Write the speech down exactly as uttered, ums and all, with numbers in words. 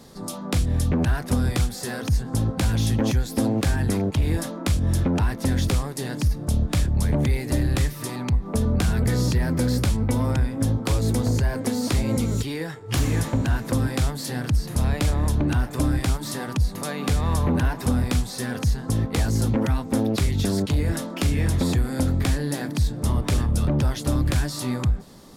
На твоем сердце наши чувства далеки от тех, что в детстве мы видели фильмы на кассетах с тобой. Космос — это синяки. На твоем сердце, твоем, на твоем сердце, твоем, на твоем сердце я собрал практически всю их коллекцию. Но то, но то, что красиво,